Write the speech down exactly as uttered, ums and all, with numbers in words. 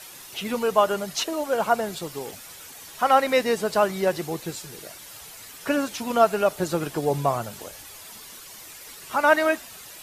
기름을 바르는 체험을 하면서도 하나님에 대해서 잘 이해하지 못했습니다. 그래서 죽은 아들 앞에서 그렇게 원망하는 거예요. 하나님을